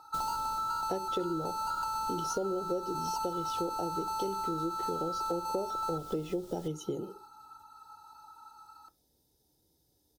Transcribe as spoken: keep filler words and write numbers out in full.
Actuellement, il semble en voie de disparition avec quelques occurrences encore en région parisienne.